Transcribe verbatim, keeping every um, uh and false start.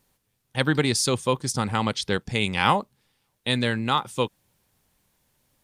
everybody is so focused on how much they're paying out, and they're not focused